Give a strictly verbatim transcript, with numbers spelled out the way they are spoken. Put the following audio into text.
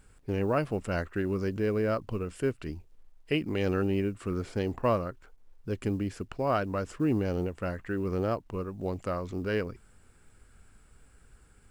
In a rifle factory with a daily output of fifty, eight men are needed for the same product that can be supplied by three men in a factory with an output of one thousand daily.